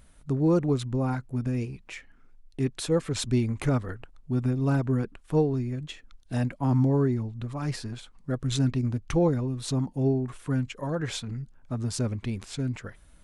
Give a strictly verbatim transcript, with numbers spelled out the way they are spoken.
The wood was black with age, its surface being covered with elaborate foliage and armorial devices representing the toil of some old French artisan of the seventeenth century.